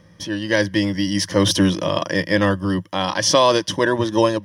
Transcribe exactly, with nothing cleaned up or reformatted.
Here, you guys being the East Coasters uh, in our group, uh, I saw that Twitter was going